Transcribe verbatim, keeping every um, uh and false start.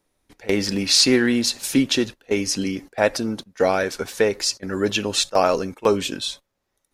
Paisley series featured Paisley patented drive effects in original style enclosures.